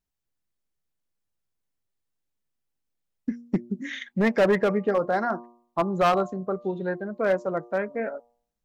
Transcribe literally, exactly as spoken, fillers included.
नहीं, कभी कभी क्या होता है ना, हम ज्यादा सिंपल पूछ लेते हैं ना तो ऐसा लगता है कि